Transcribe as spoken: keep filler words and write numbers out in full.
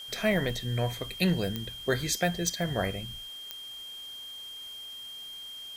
retirement in Norfolk, England, where he spent his time writing.